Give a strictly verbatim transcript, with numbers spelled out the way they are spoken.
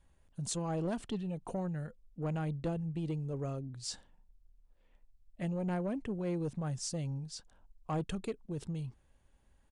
And so I left it in a corner when I'd done beating the rugs. And when I went away with my things, I took it with me.